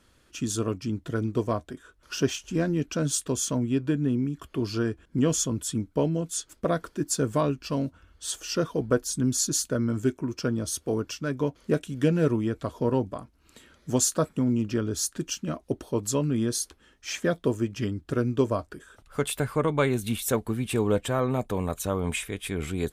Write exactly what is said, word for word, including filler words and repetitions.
ci z rodzin trędowatych. Chrześcijanie często są jedynymi, którzy, niosąc im pomoc, w praktyce walczą z wszechobecnym systemem wykluczenia społecznego, jaki generuje ta choroba. W ostatnią niedzielę stycznia obchodzony jest Światowy Dzień Trędowatych. Choć ta choroba jest dziś całkowicie uleczalna, to na całym świecie żyje